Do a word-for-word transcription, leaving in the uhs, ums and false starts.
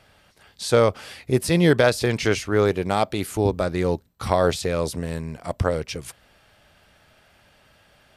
So it's in your best interest really to not be fooled by the old car salesman approach of